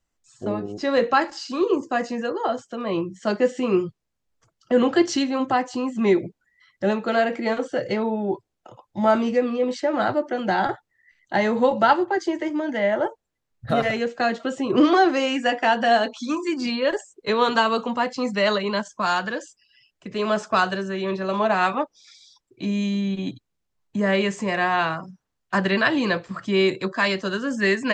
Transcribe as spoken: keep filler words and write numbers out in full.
Só que, O... deixa eu ver, patins, patins eu gosto também. Só que assim, eu nunca tive um patins meu. Eu lembro quando eu era criança, eu uma amiga minha me chamava pra andar, aí eu roubava o patins da irmã dela, e aí eu ficava, tipo assim, uma vez a cada quinze dias, eu andava com patins dela aí nas quadras, que tem umas quadras aí onde ela morava, e, e aí, assim, era adrenalina, porque eu caía todas as vezes, né?